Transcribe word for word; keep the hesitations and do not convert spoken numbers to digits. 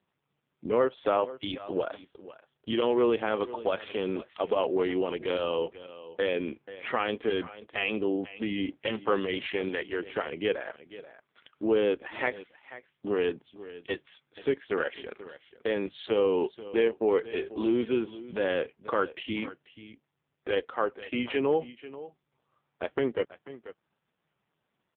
North, south, east, west. You don't really have a question about where you want to go and trying to angle the information that you're trying to get at. With hex grids, it's six directions. And so, therefore, it loses that Carte- that Cartesianal, I think that, I think that